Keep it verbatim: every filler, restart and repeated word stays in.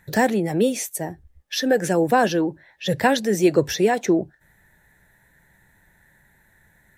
dotarli na miejsce, Szymek zauważył, że każdy z jego przyjaciół